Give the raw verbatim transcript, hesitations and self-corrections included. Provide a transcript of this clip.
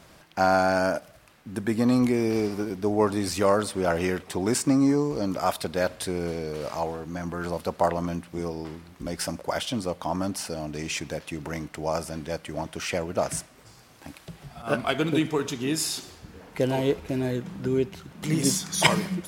Uh, the beginning, uh, the, the word is yours. We are here to listening you, and after that, uh, our members of the parliament will make some questions or comments on the issue that you bring to us and that you want to share with us. Thank you. Um, I'm going to do in Portuguese. Can I can I do it? Please. Sorry.